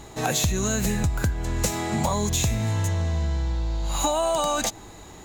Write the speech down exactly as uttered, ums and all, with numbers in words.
а человек молчит.